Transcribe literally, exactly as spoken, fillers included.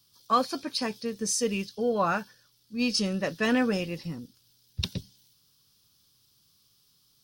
also protected the cities or region that venerated him.